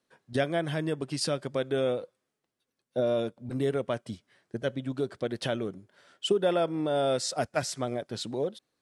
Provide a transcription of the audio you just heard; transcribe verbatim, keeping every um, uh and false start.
jangan hanya berkisar kepada uh, bendera parti, tetapi juga kepada calon. So dalam uh, atas semangat tersebut,